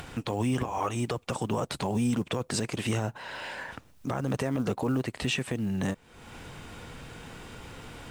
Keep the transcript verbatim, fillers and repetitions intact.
طويلة عريضة بتاخد وقت طويل وبتقعد تذاكر فيها. بعد ما تعمل ده كله تكتشف ان